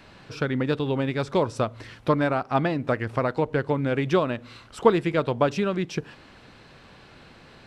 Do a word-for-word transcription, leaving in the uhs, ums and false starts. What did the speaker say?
rimediato domenica scorsa. Tornerà a Menta che farà coppia con Rigione. Squalificato Bacinovic